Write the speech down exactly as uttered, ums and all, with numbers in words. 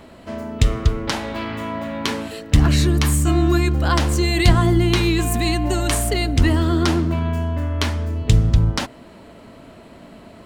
Кажется, мы потеряли из виду себя.